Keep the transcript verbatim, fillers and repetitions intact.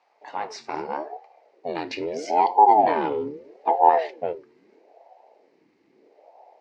Kreuzfahrer latinisierten den Namen und machten